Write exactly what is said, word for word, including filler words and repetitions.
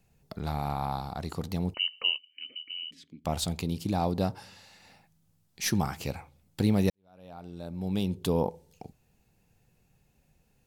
la ricordiamo, è scomparso anche Niki Lauda. Schumacher, prima di arrivare al momento